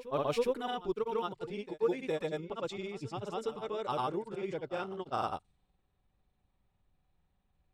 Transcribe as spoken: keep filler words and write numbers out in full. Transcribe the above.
અશોકના પુત્રોમાંથી કોઈ તેમના પછી સિંહાસન પર આરૂઢ થઈ શક્યા નહોતા.